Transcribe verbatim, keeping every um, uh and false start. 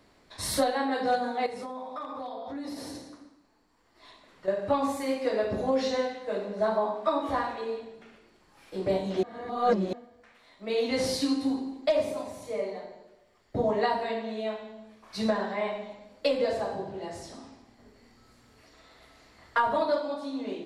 Cela me donne raison encore plus de penser que le projet que nous avons entamé, eh bien, il est bon, mais il est surtout essentiel pour l'avenir du Marin et de sa population. Avant de continuer,